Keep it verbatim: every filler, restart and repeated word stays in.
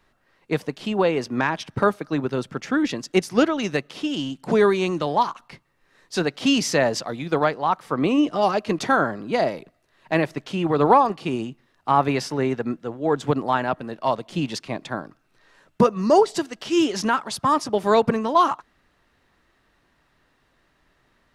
if the keyway is matched perfectly with those protrusions, it's literally the key querying the lock. So the key says, are you the right lock for me? Oh, I can turn, yay. And if the key were the wrong key, obviously the, the wards wouldn't line up and the, oh, the key just can't turn. But most of the key is not responsible for opening the lock.